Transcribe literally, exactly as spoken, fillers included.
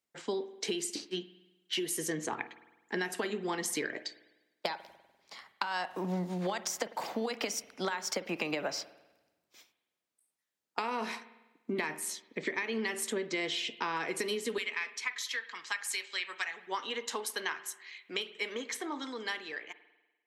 full, tasty juices inside. And that's why you want to sear it. Yeah. Uh, what's the quickest last tip you can give us? Ah, uh, nuts. If you're adding nuts to a dish, uh, it's an easy way to add texture, complexity of flavor, but I want you to toast the nuts. Make, it makes them a little nuttier.